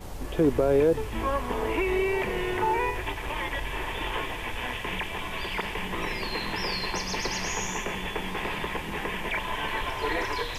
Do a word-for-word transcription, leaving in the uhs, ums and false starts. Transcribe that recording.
Too bad.